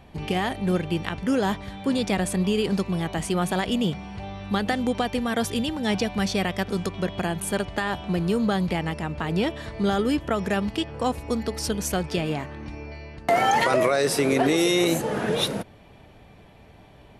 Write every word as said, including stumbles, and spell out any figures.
Ga Nurdin Abdullah punya cara sendiri untuk mengatasi masalah ini. Mantan Bupati Maros ini mengajak masyarakat untuk berperan serta menyumbang dana kampanye melalui program kick-off untuk Sulsel Jaya. Fundraising ini